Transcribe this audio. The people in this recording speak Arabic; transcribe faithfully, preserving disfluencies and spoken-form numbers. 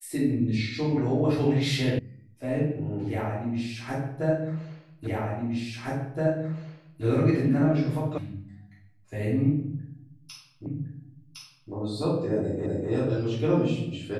تحس ان الشغل هو شغلي الشاغل، فاهم؟ مم. يعني مش حتى يعني مش حتى لدرجة ان انا مش بفكر فيه، فاهمني؟ ما بالظبط، يعني هي المشكله مش مش في